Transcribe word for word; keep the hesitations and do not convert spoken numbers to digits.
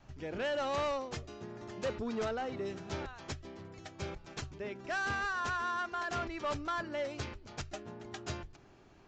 guerrero de puño al aire, de Camarón y Bob Marley,